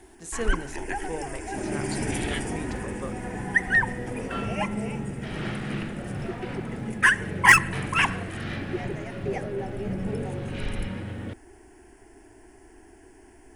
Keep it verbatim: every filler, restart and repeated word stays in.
The silliness of the form makes it an absolutely unreadable book.